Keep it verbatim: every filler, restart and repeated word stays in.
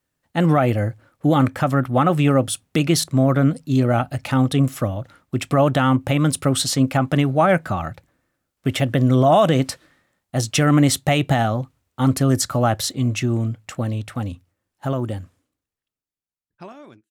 and writer who uncovered one of Europe's biggest modern-era accounting fraud, which brought down payments processing company Wirecard, which had been lauded as Germany's PayPal until its collapse in June twenty twenty. Hello, Dan. Hello.